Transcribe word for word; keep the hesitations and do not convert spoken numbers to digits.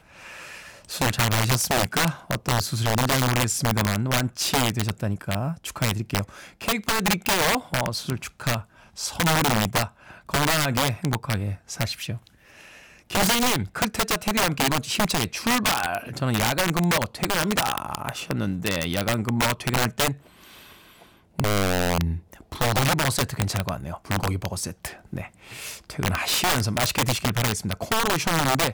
수술 잘 받으셨습니까? 어떤 수술인지 모르겠습니다만 완치되셨다니까 축하해드릴게요. 케이크 보내드릴게요. 어, 수술 축하 선물입니다. 건강하게 행복하게 사십시오. 기사님, 클테짜 테디와 함께 이번 주 힘차게 출발. 저는 야간 근무하고 퇴근합니다 하셨는데, 야간 근무하고 퇴근할 땐 음, 불고기 버거 세트 괜찮을 것 같네요. 불고기 버거 세트. 네, 퇴근하시면서 맛있게 드시길 바라겠습니다. 콩으로 오셨는데